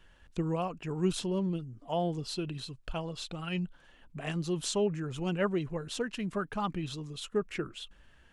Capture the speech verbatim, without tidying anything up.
Throughout Jerusalem and all the cities of Palestine, bands of soldiers went everywhere searching for copies of the Scriptures.